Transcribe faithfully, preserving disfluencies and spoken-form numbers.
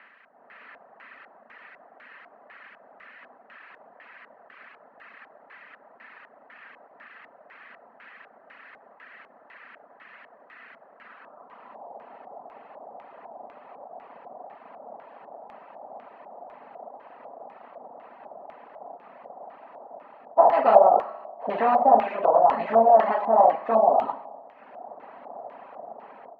这个体重控制是多少？你说因为它太重了。